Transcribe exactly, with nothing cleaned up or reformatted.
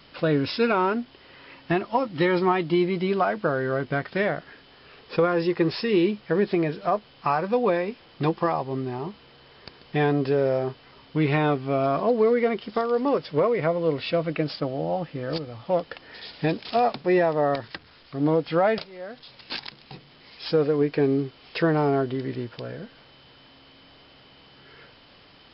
player to sit on. And oh, there's my D V D library right back there. So as you can see, everything is up, out of the way, no problem now. And uh, we have, uh, oh, where are we going to keep our remotes? Well, we have a little shelf against the wall here with a hook. And up, oh, we have our remotes right here so that we can turn on our D V D player.